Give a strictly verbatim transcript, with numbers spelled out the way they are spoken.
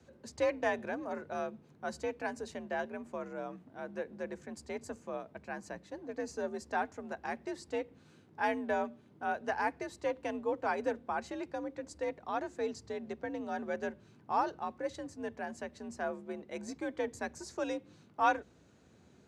state diagram or uh, a state transition diagram for uh, uh, the, the different states of uh, a transaction. That is, uh, we start from the active state, and uh, uh, the active state can go to either partially committed state or a failed state, depending on whether all operations in the transactions have been executed successfully or